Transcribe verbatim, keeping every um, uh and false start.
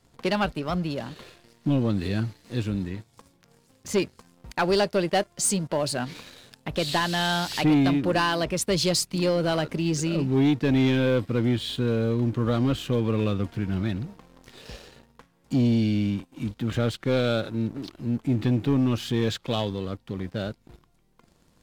Pere Martí, bon dia. Molt bon dia, és un dia. Sí, avui l'actualitat s'imposa. Aquest dana, sí, aquest temporal, aquesta gestió de la crisi... Avui tenia previst uh, un programa sobre l'adoctrinament i, i tu saps que intento no ser esclau de l'actualitat